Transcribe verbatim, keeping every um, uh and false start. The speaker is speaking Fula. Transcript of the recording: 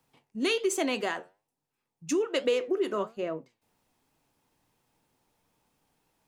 Leydi Sénégal julɓe ɓe ɓuri ɗo hewde.